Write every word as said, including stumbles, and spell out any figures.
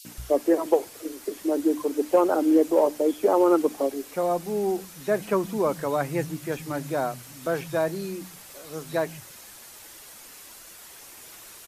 و پیام با پشمرگی کردستان امنیت و آسایشی امانه بپارێت. کەوابوو دەرکەوتووە کەوا هێزی پێشمەرگە بەشداری ڕزگار